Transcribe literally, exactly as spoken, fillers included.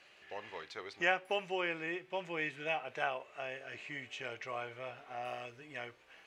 Bonvoy too, isn't it? Yeah, Bonvoy, Bonvoy is without a doubt a, a huge uh, driver. Uh, you know,